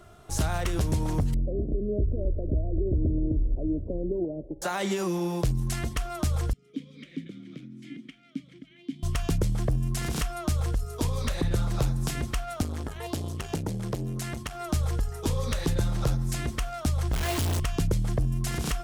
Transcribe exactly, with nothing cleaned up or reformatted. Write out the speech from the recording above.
Sáré o, ẹ̀yin tó ní ẹ̀kọ́ ọ̀tajà ayé o, ayé kan ló wà kó sáyé o.